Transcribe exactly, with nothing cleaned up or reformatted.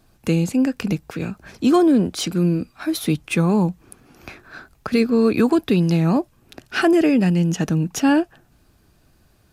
네, 생각해냈고요. 이거는 지금 할 수 있죠. 그리고 요것도 있네요. 하늘을 나는 자동차,